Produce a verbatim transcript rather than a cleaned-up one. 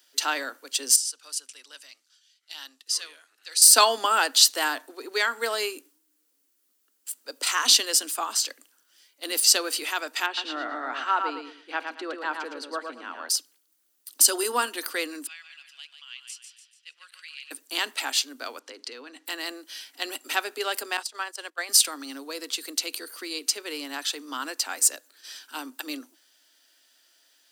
retire, which is supposedly living. And so oh, yeah. there's so much that we, we aren't really, passion isn't fostered. And if so, if you have a passion, passion or, or a hobby, hobby, you have, you have to do it after, after those working, working hours. hours. So we wanted to create an environment of like minds that were creative and passionate about what they do, and, and, and, and have it be like a masterminds and a brainstorming in a way that you can take your creativity and actually monetize it. Um, I mean,